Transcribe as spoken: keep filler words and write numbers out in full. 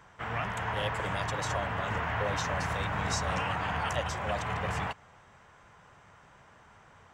Run? Yeah, pretty much. I just try and run. Always try and feed me, so uh, that's always good to get a few